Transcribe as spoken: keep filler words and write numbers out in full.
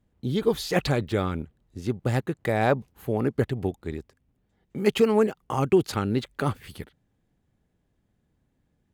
یہ گوٚو سیٹھاہ جان ز بہٕ ہیکہٕ کیب فونہٕ پیٹھٕ بک کٔرتھ۔ مےٚ چھنہٕ وۄنۍ آٹو ژھانڈنٕچ کانٛہہ فکر۔